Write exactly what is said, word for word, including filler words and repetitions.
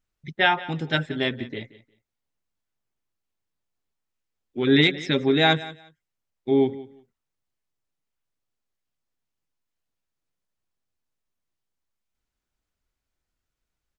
بتاعك وانت تعرف اللاعب بتاعي، واللي يكسب ولعب. اوه.